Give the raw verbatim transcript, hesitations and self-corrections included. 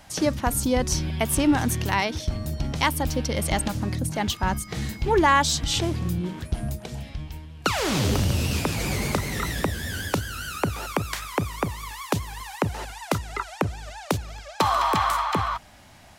Was hier passiert, erzählen wir uns gleich. Erster Titel ist erstmal von Christian Schwarz, Moulage Chérie.